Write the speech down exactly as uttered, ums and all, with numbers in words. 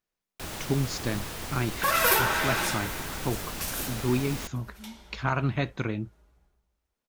Twngsten, aich, athletau, ffowc, ddwyieithog, carnhedryn.